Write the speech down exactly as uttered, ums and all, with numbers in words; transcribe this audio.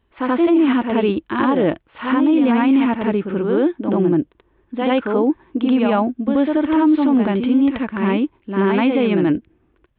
सासे नेहाथारि आरो सानै लेङाइ नेहाथारिफोरबो दंमोन, जायखौ गिबियाव बोसोरथाम समगान्थिनि थाखाय लानाय जायोमोन।